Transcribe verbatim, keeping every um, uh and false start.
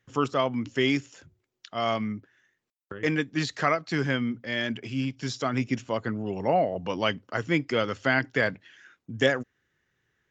first album, Faith. Um, Great. And it just caught up to him, and he just thought he could fucking rule it all. But like, I think uh, the fact that that